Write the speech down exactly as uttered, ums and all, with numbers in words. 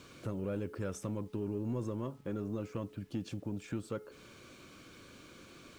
Orayla kıyaslamak doğru olmaz ama en azından şu an Türkiye için konuşuyorsak